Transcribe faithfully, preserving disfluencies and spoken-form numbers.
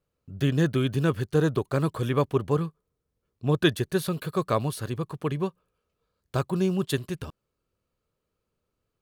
ଦିନେ ଦୁଇଦିନ ଭିତରେ ଦୋକାନ ଖୋଲିବା ପୂର୍ବରୁ ମୋତେ ଯେତେ ସଂଖ୍ୟକ କାମ ସାରିବାକୁ ପଡ଼ିବ, ତାକୁ ନେଇ ମୁଁ ଚିନ୍ତିତ।